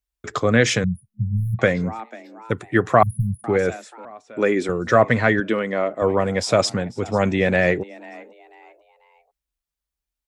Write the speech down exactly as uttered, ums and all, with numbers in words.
with clinician, dropping the, your process with laser, or dropping how you're doing a, a running assessment with RunDNA.